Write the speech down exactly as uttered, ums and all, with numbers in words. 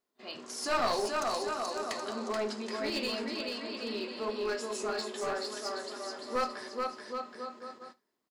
paint. So, so, so I'm going to be creating the vocalist slash guitarist Rook, Rook, Rook, Rook, Rook.